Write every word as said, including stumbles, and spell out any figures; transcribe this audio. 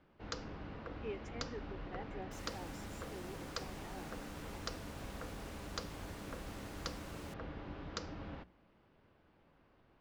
He attended the Madras Caste School in Bangalore.